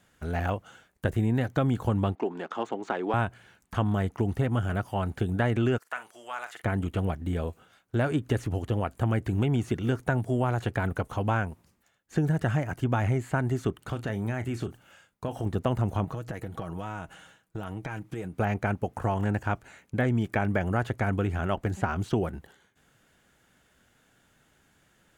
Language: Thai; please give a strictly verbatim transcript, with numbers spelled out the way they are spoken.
แล้วแต่ทีนี้เนี่ยก็มีคนบางกลุ่มเนี่ยเขาสงสัยว่าทำไมกรุงเทพมหานครถึงได้เลือกตั้งผู้ว่าราชการอยู่จังหวัดเดียวแล้วอีกเจ็ดสิบหกจังหวัดทำไมถึงไม่มีสิทธิ์เลือกตั้งผู้ว่าราชการกับเขาบ้างซึ่งถ้าจะให้อธิบายให้สั้นที่สุดเข้าใจง่ายที่สุดก็คงจะต้องทำความเข้าใจกันก่อนว่าหลังการเปลี่ยนแปลงการปกครองเนี่ยนะครับได้มีการแบ่งราชการบริหารออกเป็นสามส่วน